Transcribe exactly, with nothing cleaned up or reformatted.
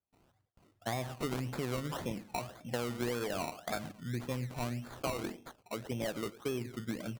After the intervention of Bulgaria and Byzantine States, Alkmaar proved to be